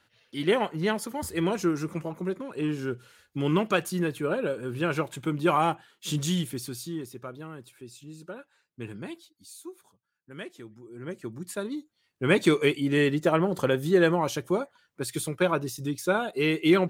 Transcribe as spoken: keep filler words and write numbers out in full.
Il est en il est en souffrance et moi je je comprends complètement et je mon empathie naturelle, heu, vient genre tu peux me dire: «Ah Shinji il fait ceci et c'est pas bien et tu fais ci, c'est pas là». Mais le mec, il souffre. Le mec est au bout le mec est au bout de sa vie. Le mec, heu, il est littéralement entre la vie et la mort à chaque fois parce que son père a décidé que ça et et en